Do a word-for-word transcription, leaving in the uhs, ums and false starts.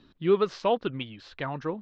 You have assaulted me, you scoundrel!